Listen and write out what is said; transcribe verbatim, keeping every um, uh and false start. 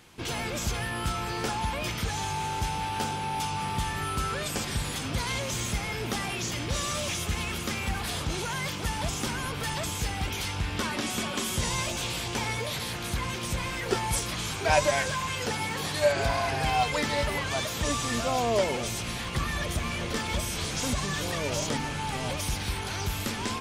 Yeah, we did it! Let's freaking go! Freaking go!